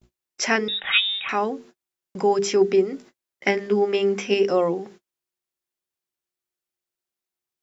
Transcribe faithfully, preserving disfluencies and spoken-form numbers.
Chan Hai-tao, Goh Qiu-bin, and Lu Ming Teh Earl.